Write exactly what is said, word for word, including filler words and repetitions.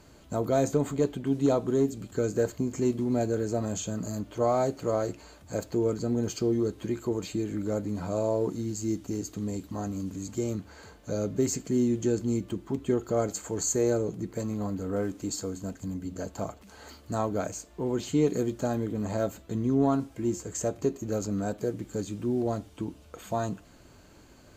Now guys, don't forget to do the upgrades because definitely do matter, as I mentioned, and try try afterwards. I'm going to show you a trick over here regarding how easy it is to make money in this game. Uh, basically you just need to put your cards for sale depending on the rarity, so it's not going to be that hard. Now guys, over here, every time you're going to have a new one, please accept it. It doesn't matter because you do want to find